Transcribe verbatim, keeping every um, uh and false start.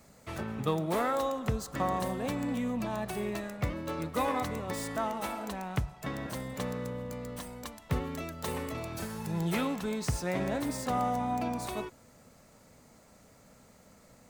The world is calling you, my dear. You're gonna be a star now. You'll be singing songs for